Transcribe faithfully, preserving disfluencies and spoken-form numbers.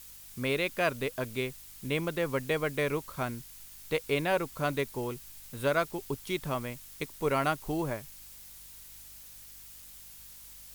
ਮੇਰੇ ਘਰ ਦੇ ਅੱਗੇ ਨਿੰਮ ਦੇ ਵੱਡੇ ਵੱਡੇ ਰੁੱਖ ਹਨ, ਤੇ ਇਹਨਾਂ ਰੁੱਖਾਂ ਦੇ ਕੋਲ ਜ਼ਰਾ ਕੁ ਉੱਚੀ ਥਾਵੇਂ ਇੱਕ ਪੁਰਾਣਾ ਖੂਹ ਹੈ.